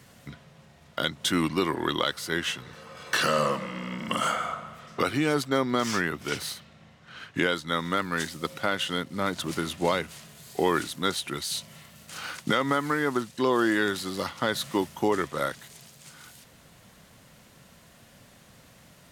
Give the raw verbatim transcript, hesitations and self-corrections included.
and too little relaxation. Come. But he has no memory of this. He has no memories of the passionate nights with his wife or his mistress. No memory of his glory years as a high school quarterback.